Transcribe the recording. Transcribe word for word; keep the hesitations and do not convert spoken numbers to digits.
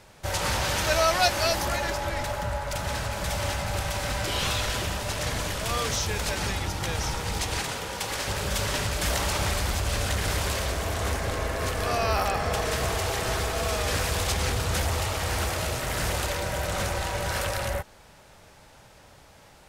All right, oh, it's right next to me. Oh shit, that thing is pissed. Ah.